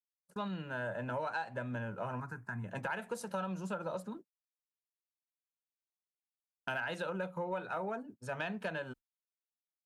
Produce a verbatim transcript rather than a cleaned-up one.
اصلا آه، ان هو اقدم من الاهرامات التانية. انت عارف قصه هرم زوسر ده اصلا؟ انا عايز اقول لك، هو الاول زمان كان